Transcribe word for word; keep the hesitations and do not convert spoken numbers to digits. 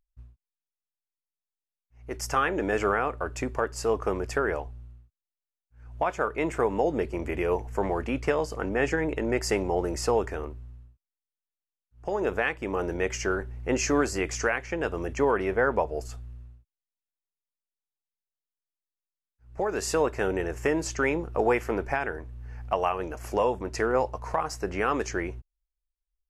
It's time to measure out our two-part silicone material. Watch our intro mold making video for more details on measuring and mixing molding silicone. Pulling a vacuum on the mixture ensures the extraction of a majority of air bubbles. Pour the silicone in a thin stream away from the pattern, allowing the flow of material across the geometry